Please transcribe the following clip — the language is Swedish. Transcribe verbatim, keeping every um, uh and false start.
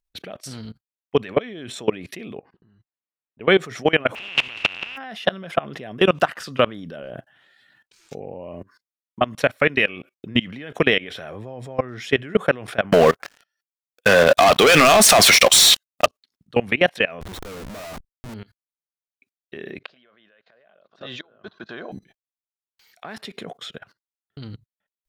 plats. Mm. Och det var ju så det gick till då. Det var ju först vår generation. Jag känner mig fram lite grann. Det är nog dags att dra vidare. Och man träffar en del nyblivna kollegor så här. Var, var ser du dig själv om fem år? Uh, ja, då är det någon annanstans förstås. Att de vet redan att de ska bara mm. uh, kliva vidare i karriären. Det är jobbigt byta jobb. Ja, jag tycker också det. Mm.